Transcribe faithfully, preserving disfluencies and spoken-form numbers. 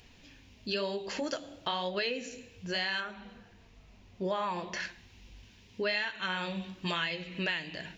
You could always then want were on my mind.